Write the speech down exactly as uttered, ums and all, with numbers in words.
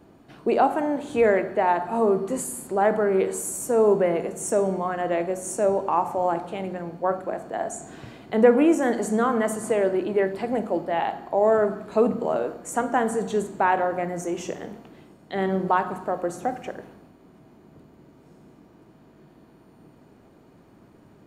We often hear that, oh, this library is so big, it's so monadic, it's so awful, I can't even work with this. And the reason is not necessarily either technical debt or code bloat. Sometimes it's just bad organization and lack of proper structure.